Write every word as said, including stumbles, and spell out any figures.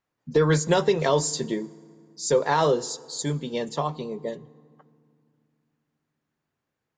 There was nothing else to do, so Alice soon began talking again.